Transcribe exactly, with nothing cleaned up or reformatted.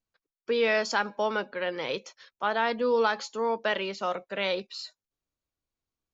pears and pomegranate, but I do like strawberries or grapes.